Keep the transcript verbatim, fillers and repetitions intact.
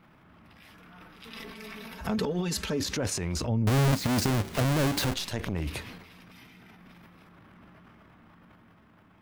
And always place dressings on wounds using a no-touch technique.